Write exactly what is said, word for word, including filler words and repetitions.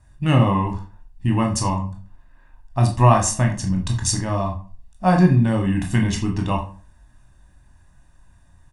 "No," he went on, as Bryce thanked him and took a cigar. "I didn't know you'd finished with the doc."